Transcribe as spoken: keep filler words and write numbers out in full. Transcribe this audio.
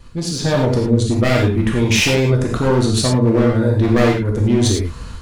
Missus Hamilton was divided between shame at the clothes of some of the women and delight with the music.